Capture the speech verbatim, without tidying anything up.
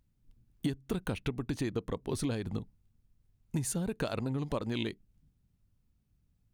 എത്ര കഷ്ടപ്പെട്ട് ചെയ്ത പ്രപ്പോസലായിരുന്നു. നിസ്സാര കാരണങ്ങളും പറഞ്ഞില്ലേ?